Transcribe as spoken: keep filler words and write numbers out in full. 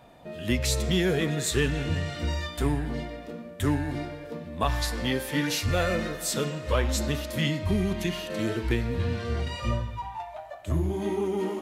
Liegst mir im Sinn, du, du machst mir viel Schmerzen, weißt nicht, wie gut ich dir bin. Du